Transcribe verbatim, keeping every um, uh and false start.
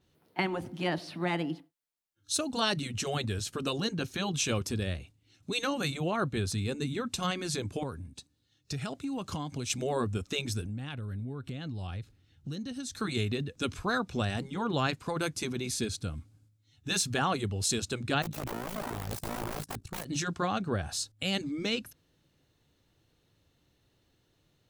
and with gifts ready. So glad you joined us for the Linda Field Show today. We know that you are busy and that your time is important. To help you accomplish more of the things that matter in work and life, Linda has created the Prayer Plan Your Life Productivity System. This valuable system guides you to realize the things that threatens your progress and make